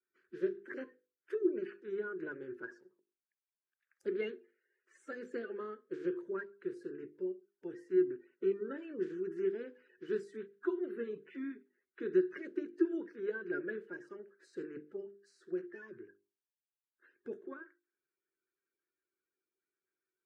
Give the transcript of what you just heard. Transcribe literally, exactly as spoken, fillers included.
Je traite tous mes clients de la même façon. Eh bien, sincèrement, je crois que ce n'est pas possible. Et même, je vous dirais, je suis convaincu que de traiter tous vos clients de la même façon, ce n'est pas souhaitable. Pourquoi?